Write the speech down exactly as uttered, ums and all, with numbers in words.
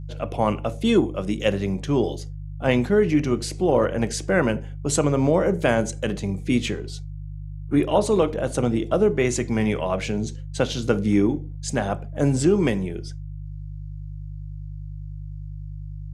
upon a few of the editing tools. I encourage you to explore and experiment with some of the more advanced editing features. We also looked at some of the other basic menu options such as the View, Snap, and Zoom menus.